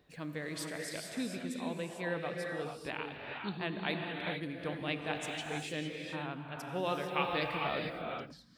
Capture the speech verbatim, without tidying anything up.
become very stressed out too, because all they hear about school is bad. Mm-hmm. And I, I really don't like that situation. Um, that's a whole other topic about